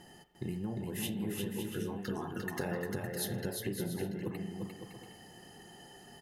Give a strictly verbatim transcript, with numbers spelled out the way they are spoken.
Les nombres finis représentant un octaèdre sont appelés des nombres octets.